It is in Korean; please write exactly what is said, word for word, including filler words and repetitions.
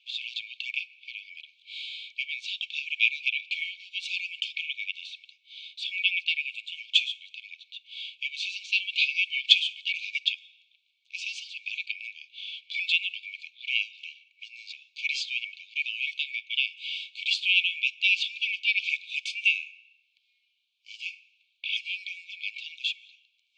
입술하지 못하게 하려 합니다. 여러분, 사도 바울이 말하기를 결국은 사람은 두 길로 가게 되어 있습니다. 성령을 따라가든지 육체 속을 따라가든지. 여러분, 세상 사람은 당연히 육체 속을 따라가겠죠. 세상 사람 바랄 게 없는 거예요. 문제는 누굽니까? 우리의 우리 믿는 자 그리스도인입니다. 우리가 오히려 따라갈 거냐? 그리스도인은 마땅히 성령을 따라갈 것 같은데 이게 아닌 경우가 많다는 것입니다.